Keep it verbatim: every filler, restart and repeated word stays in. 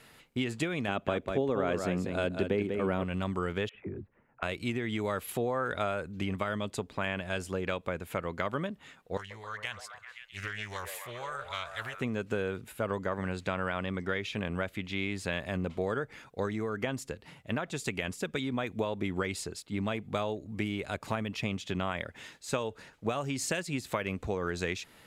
He is doing that by, by polarizing, polarizing a debate, debate around a number of issues. Uh, either you are for uh, the environmental plan as laid out by the federal government, or you are against it. Either you are for uh, everything that the federal government has done around immigration and refugees and, and the border, or you are against it. And not just against it, but you might well be racist. You might well be a climate change denier. So while he says he's fighting polarization,